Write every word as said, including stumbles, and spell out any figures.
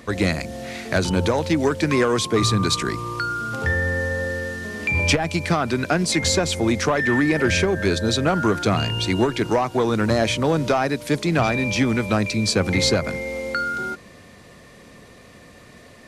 gang. As an adult, he worked in the aerospace industry. Jackie Condon unsuccessfully tried to re-enter show business a number of times. He worked at Rockwell International and died at fifty-nine in June of nineteen seventy-seven.